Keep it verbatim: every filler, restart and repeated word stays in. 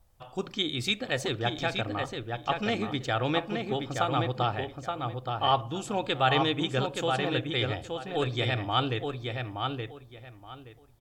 खुद की इसी तरह से व्याख्या करना, अपने ही विचारों में अपने ही फंसाना होता है फंसाना होता है आप दूसरों के बारे में भी गलत सोचने लगते हैं और यह मान लेते और यह मान लेते और यह मान लेते